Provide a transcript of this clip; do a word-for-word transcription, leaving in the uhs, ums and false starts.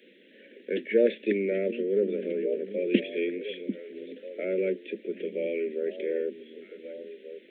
adjusting knobs or whatever the hell you want to call these things. I like to put the volume right there.